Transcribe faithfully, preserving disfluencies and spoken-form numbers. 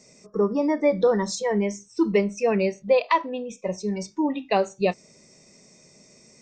proviene de donaciones, subvenciones de administraciones públicas y